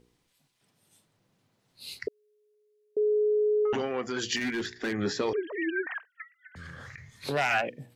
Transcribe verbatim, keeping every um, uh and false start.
Going with this Judas thing to sell. Right.